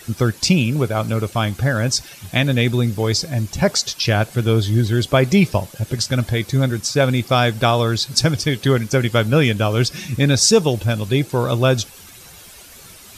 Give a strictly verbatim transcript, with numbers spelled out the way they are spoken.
thirteen without notifying parents, and enabling voice and text chat for those users by default. Epic's going to pay two hundred seventy-five dollars, two hundred seventy-five million dollars in a civil penalty for alleged